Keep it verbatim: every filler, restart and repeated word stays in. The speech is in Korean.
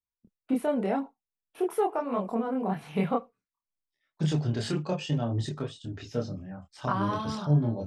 비싼데요? 숙소값만 거하는 거 아니에요? 그쵸. 근데 술값이나 음식값이 좀 비싸잖아요. 사 먹을 때 사 아. 오는 거